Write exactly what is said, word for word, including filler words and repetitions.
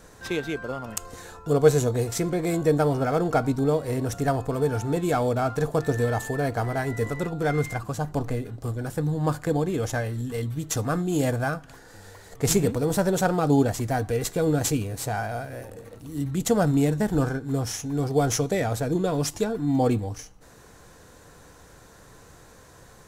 Sigue, sigue, perdóname. Bueno, pues eso, que siempre que intentamos grabar un capítulo eh, nos tiramos por lo menos media hora, tres cuartos de hora fuera de cámara intentando recuperar nuestras cosas porque, porque no hacemos más que morir. O sea, el, el bicho más mierda, que sí, que podemos hacernos armaduras y tal, pero es que aún así, o sea, el bicho más mierda nos, nos, nos one-shotea, o sea, de una hostia morimos.